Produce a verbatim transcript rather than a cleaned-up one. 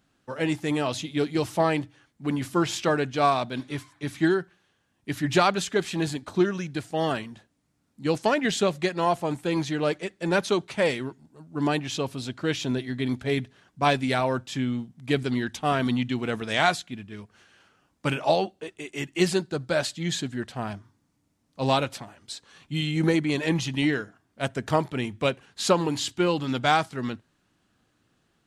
or anything else. You, you'll find when you first start a job, and if if your if your job description isn't clearly defined, you'll find yourself getting off on things you're like, and that's okay. Remind yourself as a Christian that you're getting paid by the hour to give them your time, and you do whatever they ask you to do. But it all it, it isn't the best use of your time. A lot of times, you you may be an engineer at the company, but someone spilled in the bathroom, and